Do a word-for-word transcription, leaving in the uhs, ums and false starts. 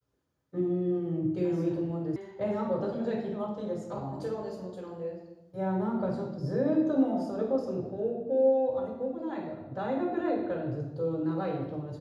うーん、っていうのもいいと思うんです。え、なんか私もじゃあ聞いてもらっていいですあ、もか？ちろんです、もちろんです。いや、なんかちょっとずーっともうそれこそもう高校、あれ高校じゃないか、大学ぐらいからずっと長い友達